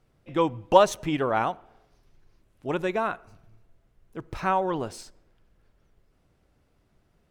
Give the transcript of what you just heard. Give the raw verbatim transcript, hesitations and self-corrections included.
go bust Peter out. What have they got? They're powerless.